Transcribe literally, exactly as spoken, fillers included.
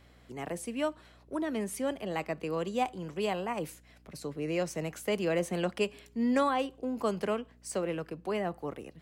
Recibió una mención en la categoría In Real Life por sus videos en exteriores en los que no hay un control sobre lo que pueda ocurrir.